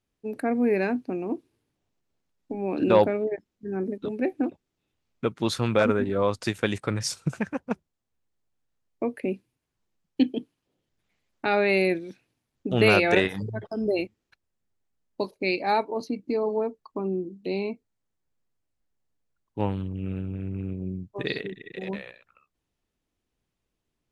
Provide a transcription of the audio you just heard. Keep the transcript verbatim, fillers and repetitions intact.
Un carbohidrato, ¿no? Como no Lo, carbohidrato, sino lo, legumbre, ¿no? lo puso en verde, yo estoy feliz con eso. Ok. A ver, Una D, ahora D. sí está con D. Ok, app o sitio web con D Con o sitio web. D.